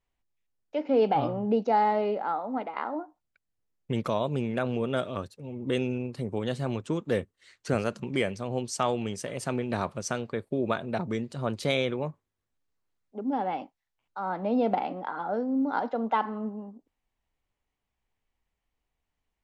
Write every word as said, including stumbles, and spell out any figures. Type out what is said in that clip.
trước khi Ờ, bạn đi chơi ở ngoài đảo á. mình có mình đang muốn là ở trong- bên thành phố Nha Trang một chút để thưởng ra tấm biển, xong hôm sau mình sẽ sang bên đảo và sang cái khu bạn đảo Bến Hòn Tre đúng không? Đúng rồi bạn. Ờ, nếu như bạn ở muốn ở trung tâm